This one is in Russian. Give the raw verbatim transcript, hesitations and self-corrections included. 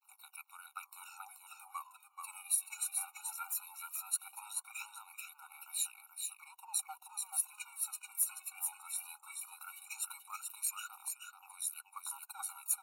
которые поддерживали террористические организации украинской происхождения жителей России. При этом смотритель встречается с представителями Госдепа и Демократической партии США. Госдеп оказывается